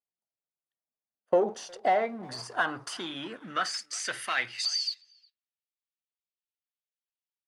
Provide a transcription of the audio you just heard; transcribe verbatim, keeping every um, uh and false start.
Poached eggs and tea must suffice.